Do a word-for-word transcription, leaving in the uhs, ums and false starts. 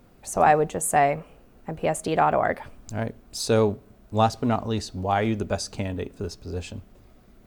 So I would just say M P S D dot org. All right. So last but not least, why are you the best candidate for this position?